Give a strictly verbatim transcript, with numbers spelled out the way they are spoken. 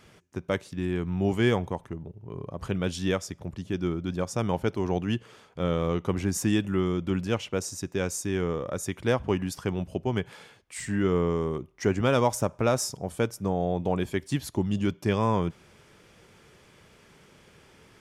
peut-être pas qu'il est mauvais, encore que bon, euh, après le match d'hier, c'est compliqué de, de dire ça, mais en fait aujourd'hui, euh, comme j'ai essayé de le, de le dire, je sais pas si c'était assez, euh, assez clair pour illustrer mon propos, mais tu, euh, tu as du mal à avoir sa place en fait dans, dans l'effectif, parce qu'au milieu de terrain, euh,